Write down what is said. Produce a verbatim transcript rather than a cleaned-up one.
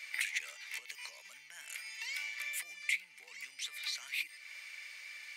literature for the common man. fourteen volumes of Sahitya